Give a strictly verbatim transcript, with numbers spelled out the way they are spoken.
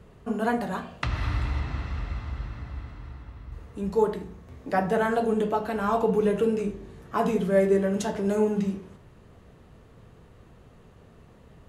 ఉండరంటారా? ఇంకోటి, గద్దరాండ్ల గుండె పక్కన ఒక బుల్లెట్ ఉంది, అది ఇరవై ఐదేళ్ల నుంచి అట్లనే ఉంది.